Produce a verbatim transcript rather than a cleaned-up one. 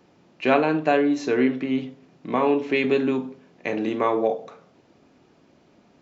Jalan Tari Serimpi Mount Faber Loop and Limau Walk